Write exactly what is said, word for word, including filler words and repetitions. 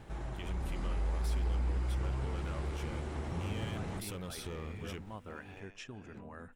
He and my day, where mother and her children were.